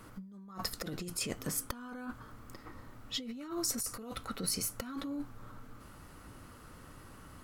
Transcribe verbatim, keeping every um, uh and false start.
номад в традицията стара, живял с кроткото си стадо